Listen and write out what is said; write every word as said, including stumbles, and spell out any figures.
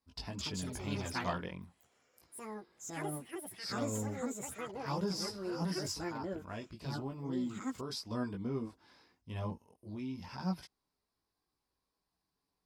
Tension and pain is starting. So, so how does how does this happen? How does how does this happen, right? Because when we first learn to move, you know, we have